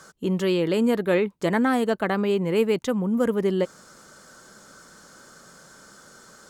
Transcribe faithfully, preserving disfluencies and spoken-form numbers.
இன்றைய இளைஞர்கள் ஜனநாயக கடமையை நிறைவேற்ற முன்வருவதில்லை.